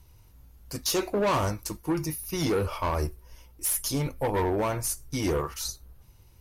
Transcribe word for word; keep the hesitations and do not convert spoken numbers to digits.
To check one to pull the fear hide skin over one's ears.